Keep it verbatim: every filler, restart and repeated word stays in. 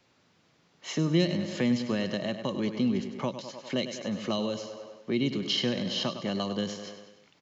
Sylvia and friends were at the airport waiting with props, flags and flowers, ready to cheer and shout their loudest.